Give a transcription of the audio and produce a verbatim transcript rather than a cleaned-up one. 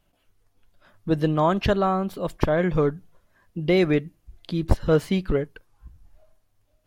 With the nonchalance of childhood, David keeps her secret.